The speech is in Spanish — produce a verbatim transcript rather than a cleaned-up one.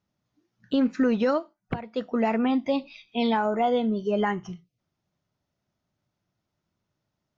Influyó particularmente en la obra de Miguel Ángel.